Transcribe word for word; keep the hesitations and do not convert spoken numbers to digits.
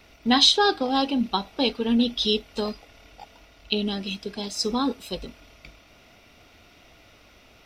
ނަޝްވާ ގޮވައިގެން ބައްޕަ އެކުރަނީ ކީއްތޯ؟ އޭނާގެ ހިތުގައި ސުވާލު އުފެދުން